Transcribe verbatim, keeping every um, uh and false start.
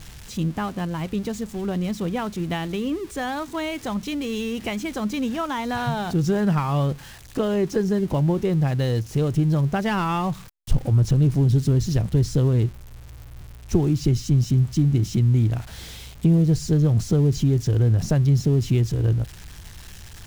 请到的来宾就是福伦连锁药局的林哲辉总经理，感谢总经理又来了。主持人好，各位正声广播电台的所有听众大家好。我们成立福伦社智慧是想对社会做一些信心尽点心力啦，因为这是这种社会企业责任的善尽社会企业责任的